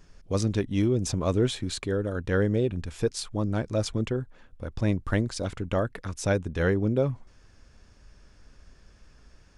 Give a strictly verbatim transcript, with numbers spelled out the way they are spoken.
Wasn't it you and some others who scared our dairymaid into fits one night last winter by playing pranks after dark outside the dairy window?